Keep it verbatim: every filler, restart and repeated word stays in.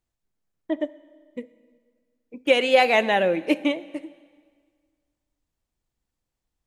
Quería ganar hoy.